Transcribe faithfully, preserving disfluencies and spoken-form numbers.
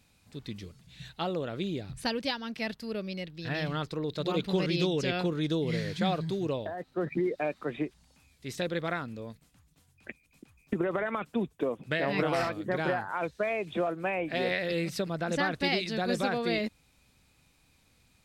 tutti i giorni. Allora, via. Salutiamo anche Arturo Minervini. È eh, un altro lottatore, corridore, corridore. Ciao Arturo. Eccoci, eccoci. Ti stai preparando? Ci prepariamo a tutto. Beh, siamo bravo, preparati sempre grande. Al peggio, al meglio. Eh, insomma, dalle San parti, peggio, di, dalle parti